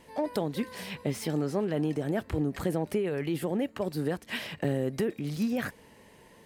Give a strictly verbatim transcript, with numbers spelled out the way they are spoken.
entendu sur nos ondes l'année dernière pour nous présenter les journées portes ouvertes de l'I R